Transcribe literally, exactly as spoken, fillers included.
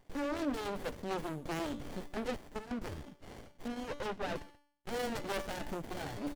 It only means that he is engaged, he understands it. He is like in what God has done.